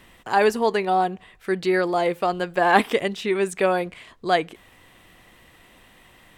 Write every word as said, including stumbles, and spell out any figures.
I was holding on for dear life on the back, and she was going like,